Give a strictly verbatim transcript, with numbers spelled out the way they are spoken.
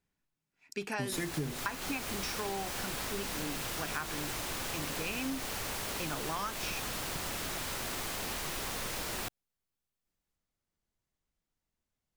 Because I can't control completely what happens in a game, in a launch.